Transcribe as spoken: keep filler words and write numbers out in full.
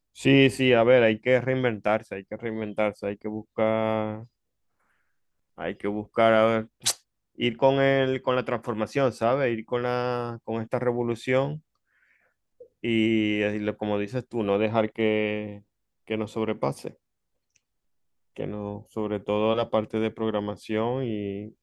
Sí, sí, a ver, hay que reinventarse, hay que reinventarse, hay que buscar, hay que buscar, a ver, ir con el, con la transformación, ¿sabes? Ir con la, con esta revolución y, eh, lo- como dices tú, no dejar que, que nos sobrepase, que no, sobre todo la parte de programación